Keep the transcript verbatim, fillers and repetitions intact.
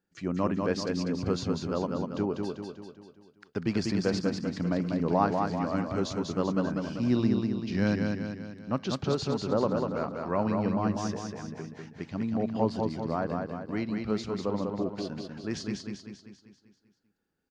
If you're not investing in your personal development, do it. The biggest investment you can make in your life is in your own personal development and healing journey. Not just personal development, about growing your mindset and becoming more positive, right? And reading personal development books and listening.